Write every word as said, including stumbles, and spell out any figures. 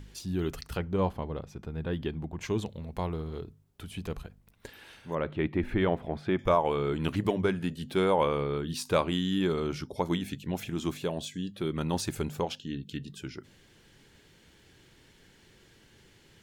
Si le Trick Track d'or, enfin voilà, cette année-là, il gagne beaucoup de choses. On en parle euh, tout de suite après. Voilà, qui a été fait en français par euh, une ribambelle d'éditeurs, euh, Istari, euh, je crois, oui, effectivement, Philosophia ensuite. Euh, maintenant, c'est Funforge qui, qui édite ce jeu.